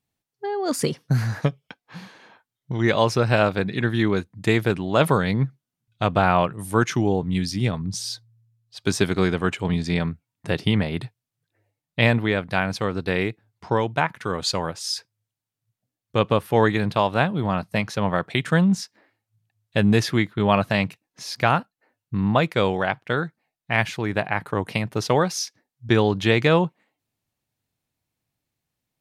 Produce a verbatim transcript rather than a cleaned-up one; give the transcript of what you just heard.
Eh, we'll see. We also have an interview with David Levering about virtual museums, specifically the virtual museum that he made. And we have Dinosaur of the Day, Probacterosaurus. But before we get into all of that, we want to thank some of our patrons. And this week we want to thank Scott, Mycoraptor, Ashley the Acrocanthosaurus, Bill Jago,